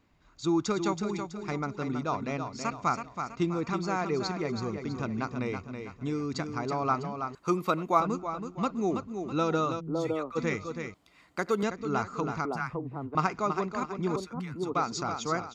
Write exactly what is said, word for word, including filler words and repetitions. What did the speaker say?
Dù chơi cho vui hay mang tâm lý đỏ đen, sát phạt thì người tham gia đều sẽ bị ảnh hưởng tinh thần nặng nề như trạng thái lo lắng, hưng phấn quá mức, mất ngủ, lờ đờ, suy nhược cơ thể. Cách tốt nhất là không tham gia, mà hãy coi World Cup như một sự kiện giúp bạn xả stress.